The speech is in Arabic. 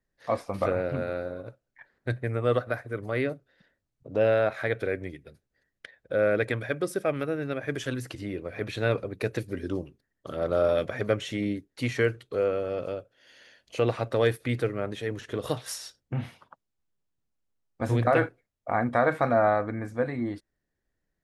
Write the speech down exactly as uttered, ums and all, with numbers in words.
اصلا ف بقى. ان انا اروح ناحيه الميه، ده حاجه بترعبني جدا. آه لكن بحب الصيف عامه، ان انا ما بحبش البس كتير، ما بحبش ان انا ابقى متكتف بالهدوم. انا بحب امشي تي شيرت، آه ان شاء الله حتى وايف بيتر، ما عنديش اي مشكله خالص. بس انت وانت؟ عارف انت عارف انا بالنسبه لي